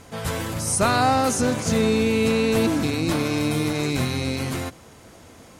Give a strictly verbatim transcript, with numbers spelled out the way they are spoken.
杀死己。